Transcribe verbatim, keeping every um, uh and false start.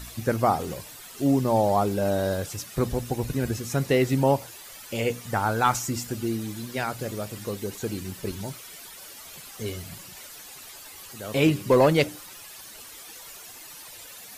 intervallo, uno al poco prima del sessantesimo, e dall'assist di Vignato è arrivato il gol di Orsolini, il primo, e, e il Bologna è...